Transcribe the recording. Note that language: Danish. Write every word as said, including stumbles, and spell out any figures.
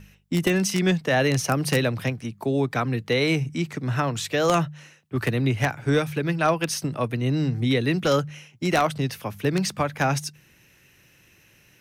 I denne time der er det en samtale omkring de gode gamle dage i Københavns gader. Du kan nemlig her høre Flemming Lauritsen og veninden Mia Lindblad i et afsnit fra Flemmings podcast.